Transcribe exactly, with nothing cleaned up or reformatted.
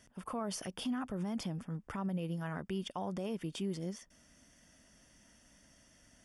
Of course, I cannot prevent him from promenading on our beach all day if he chooses.